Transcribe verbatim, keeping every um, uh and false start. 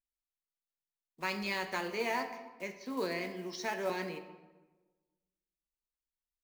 Baina taldeak ez zuen luzaroan iraun.